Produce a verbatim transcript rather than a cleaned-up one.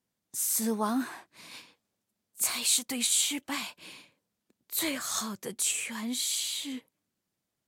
死亡才是对失败最好的诠释。